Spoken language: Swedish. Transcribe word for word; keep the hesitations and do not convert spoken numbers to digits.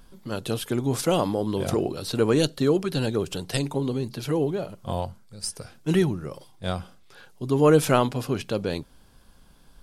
med att jag skulle gå fram om de ja. frågade. Så det var jättejobbigt den här gudstjänsten. Tänk om de inte frågar. Ja, just det. Men det gjorde de. Ja. Och då var det fram på första bänk.